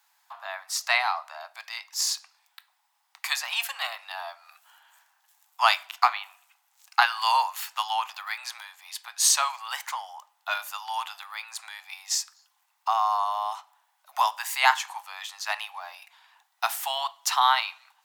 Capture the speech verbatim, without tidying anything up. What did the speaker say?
up there and stay out there, but it's because even in um, like I mean, I love the Lord of the Rings movies, but so little of the Lord of the Rings movies are, well, the theatrical versions anyway, afford time